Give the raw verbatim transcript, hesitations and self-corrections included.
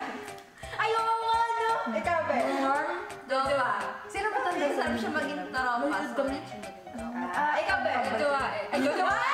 Ayaw nga, no? Ikaw, be? One, dua. Sino ba ito? Sarap siya maging tropa. Ah, ikaw, be? Dua. Dua.